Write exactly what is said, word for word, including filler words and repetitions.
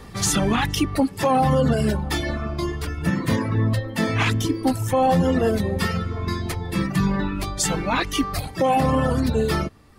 So I keep on falling, I keep on falling, so I keep on falling.